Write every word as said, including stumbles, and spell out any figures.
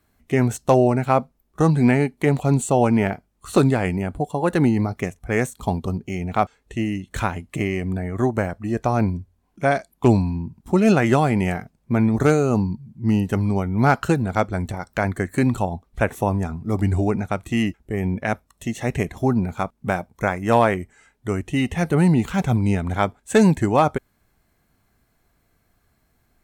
เกม Store นะครับรวมถึงในเกมคอนโซลเนี่ยส่วนใหญ่เนี่ยพวกเขาก็จะมี Marketplace ของตนเองนะครับที่ขายเกมในรูปแบบดิจิตอลและกลุ่มผู้เล่นรายย่อยเนี่ยมันเริ่มมีจำนวนมากขึ้นนะครับหลังจากการเกิดขึ้นของแพลตฟอร์มอย่าง Robinhood นะครับที่เป็นแอปที่ใช้เทรดหุ้นนะครับแบบรายย่อยโดยที่แทบจะไม่มีค่าธรรมเนียมนะครับซึ่งถือว่าเป็น